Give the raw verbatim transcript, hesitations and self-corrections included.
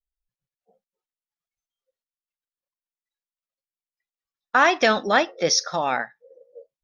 I don't like this car.